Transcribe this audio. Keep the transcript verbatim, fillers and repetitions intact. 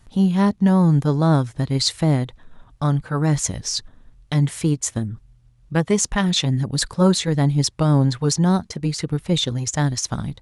He had known the love that is fed on caresses and feeds them, but this passion that was closer than his bones was not to be superficially satisfied.